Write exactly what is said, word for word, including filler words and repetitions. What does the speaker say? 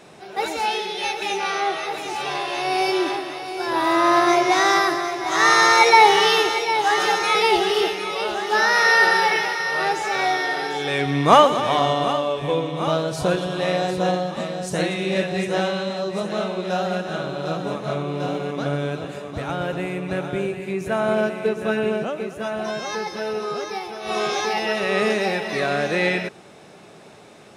Allahumma salli ala sayyidina wa maulana Muhammad प्यारे नबी की जात पर प्यारे